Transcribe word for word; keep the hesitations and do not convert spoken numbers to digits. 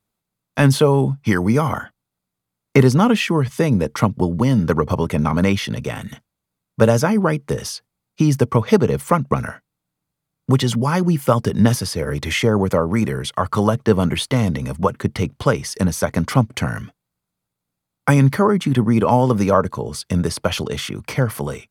And so here we are. It is not a sure thing that Trump will win the Republican nomination again. But as I write this, he's the prohibitive frontrunner, which is why we felt it necessary to share with our readers our collective understanding of what could take place in a second Trump term. I encourage you to read all of the articles in this special issue carefully